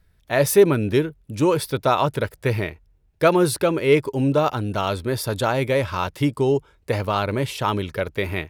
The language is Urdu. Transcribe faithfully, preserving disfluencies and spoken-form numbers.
ایسے مندر جو استطاعت رکھتے ہیں، کم از کم ایک عمدہ انداز میں سجائے گئے ہاتھی کو تہوار میں شامل کرتے ہیں۔